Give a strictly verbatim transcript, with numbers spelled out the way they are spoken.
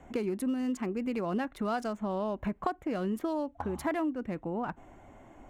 그러니까 요즘은 장비들이 워낙 좋아져서 백 커트 연속 그 아. 촬영도 되고